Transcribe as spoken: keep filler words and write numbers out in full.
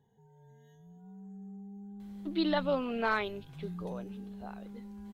It'd be level nine to go inside.